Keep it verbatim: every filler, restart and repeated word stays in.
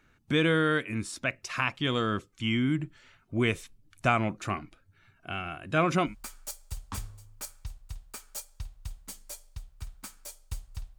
bitter and spectacular feud with Donald Trump. Uh, Donald Trump...